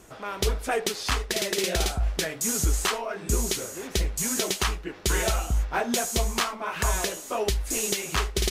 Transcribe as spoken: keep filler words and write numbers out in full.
Man, what type of shit that is? Man, you's a sore loser, and you don't keep it real. I left my mama house at fourteen and hit